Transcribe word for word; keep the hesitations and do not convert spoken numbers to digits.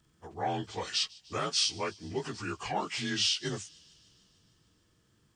A wrong place. That's like looking for your car keys in a...